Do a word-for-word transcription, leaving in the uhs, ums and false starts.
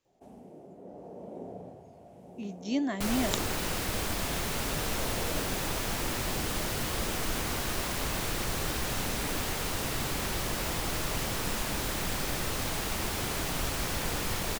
иди на место